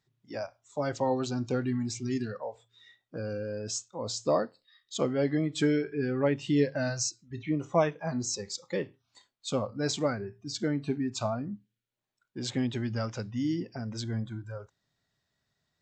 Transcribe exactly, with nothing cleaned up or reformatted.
yeah, five hours and thirty minutes later of uh, start. So we are going to uh, write here as between five and six. Okay, so let's write it. This is going to be time, this is going to be delta D, and this is going to be delta